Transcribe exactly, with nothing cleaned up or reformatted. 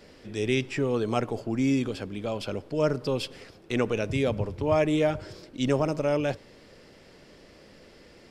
Derecho de marcos jurídicos aplicados a los puertos, en operativa portuaria, y nos van a traer la